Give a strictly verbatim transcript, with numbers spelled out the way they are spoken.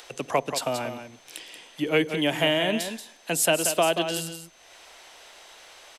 at the proper time. You open your hand and satisfy the desire.